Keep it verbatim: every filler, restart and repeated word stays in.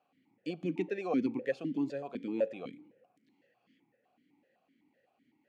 ¿Y por qué te digo esto? Porque es un consejo que te doy a ti hoy.